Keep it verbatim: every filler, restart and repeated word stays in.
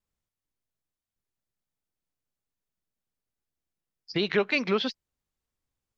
Sí, creo que incluso